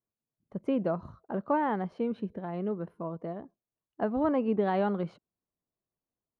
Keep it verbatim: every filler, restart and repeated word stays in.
תוציא דוח על כל האנשים שהתראיינו בפורטר, עברו נגיד ראיון ראשון.